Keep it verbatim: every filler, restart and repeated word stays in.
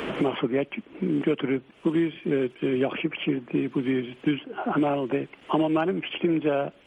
məsuliyyət götürüb. Bu bir e, yaxşı fikirdir, bu bir düz əməldir. Amma mənim fikrimcə